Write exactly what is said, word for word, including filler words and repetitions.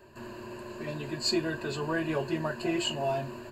And you can see that there's a radial demarcation line